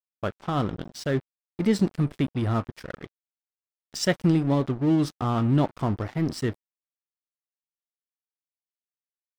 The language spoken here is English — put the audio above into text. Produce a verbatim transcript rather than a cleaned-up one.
by Parliament, so it isn't completely arbitrary. Secondly, while the rules are not comprehensive,